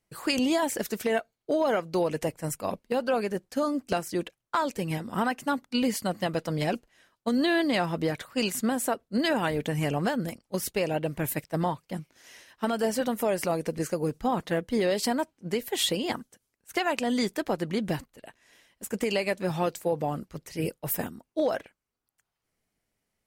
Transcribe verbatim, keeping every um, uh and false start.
skiljas efter flera år av dåligt äktenskap. Jag har dragit ett tungt lass och gjort allting hemma. Han har knappt lyssnat när jag bett om hjälp. Och nu när jag har begärt skilsmässa, nu har han gjort en hel omvändning och spelar den perfekta maken. Han har dessutom föreslagit att vi ska gå i parterapi och jag känner att det är för sent. Ska jag verkligen lita på att det blir bättre? Jag ska tillägga att vi har två barn på tre och fem år.